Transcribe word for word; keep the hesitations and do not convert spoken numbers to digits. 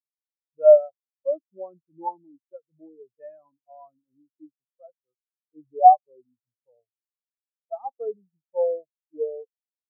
The first one to normally shut the boiler down on an increase in pressure is the operating control. The operating control will